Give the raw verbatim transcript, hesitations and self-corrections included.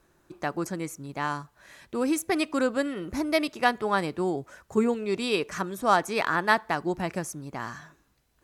있다고 전했습니다. 또 히스패닉 그룹은 팬데믹 기간 동안에도 고용률이 감소하지 않았다고 밝혔습니다.